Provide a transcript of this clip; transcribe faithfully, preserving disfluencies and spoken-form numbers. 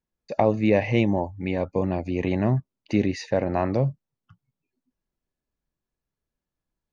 Al via hejmo, mia bona virino, diris Fernando.